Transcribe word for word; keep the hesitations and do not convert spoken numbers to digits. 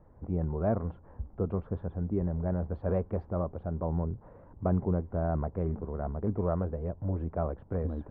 dient moderns, tots els que se sentien amb ganes de saber què estava passant pel món van connectar amb aquell programa. Aquell programa es deia Musical Express.